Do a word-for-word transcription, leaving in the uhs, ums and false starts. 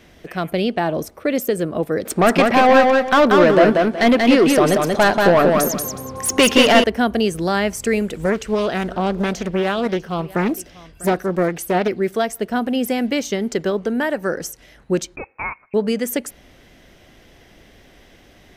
The company battles criticism over its market, market power, power, algorithm, algorithm and, abuse and abuse on its, on its platforms. platforms. Speaking at the company's live-streamed virtual and augmented reality conference, Zuckerberg said it reflects the company's ambition to build the metaverse, which will be the success.